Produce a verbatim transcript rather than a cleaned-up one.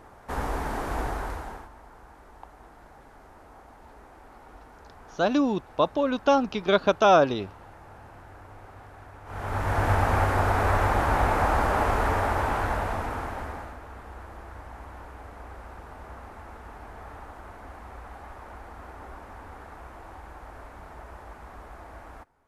Салют, по полю танки грохотали.